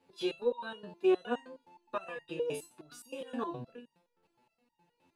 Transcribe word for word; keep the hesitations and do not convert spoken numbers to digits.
llevó ante Adán para que les pusiera nombre.